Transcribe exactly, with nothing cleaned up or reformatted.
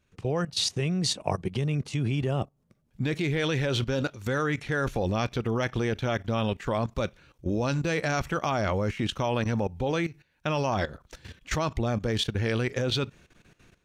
Reports things are beginning to heat up. Nikki Haley has been very careful not to directly attack Donald Trump, but one day after Iowa, she's calling him a bully and a liar. Trump lambasted Haley as a